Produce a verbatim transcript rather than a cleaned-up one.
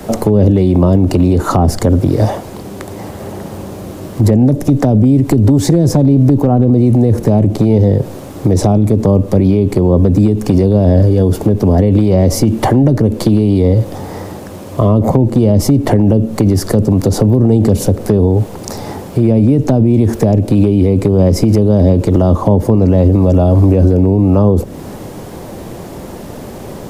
को अहले ईमान के लिए ख़ास कर दिया है। जन्नत की ताबीर के दूसरे असालीब भी कुरान मजीद ने इख्तियार किए हैं। मिसाल के तौर पर ये कि वो अबदियत की जगह है, या उसमें तुम्हारे लिए ऐसी ठंडक रखी गई है, आँखों की ऐसी ठंडक कि जिसका तुम तसव्वुर नहीं कर सकते हो। या ये ताबीर इख्तियार की गई है कि वह ऐसी जगह है कि ला खौफुन अलैहिम वला हुम यहज़नून, ना उस